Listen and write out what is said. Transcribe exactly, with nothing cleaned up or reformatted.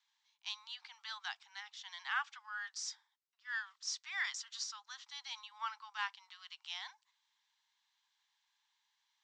and you can build that connection, and afterwards your spirits are just so lifted and you want to go back and do it again.